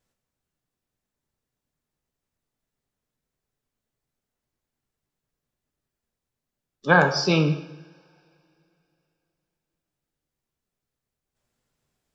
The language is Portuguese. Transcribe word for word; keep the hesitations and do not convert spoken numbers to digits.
Ah, sim.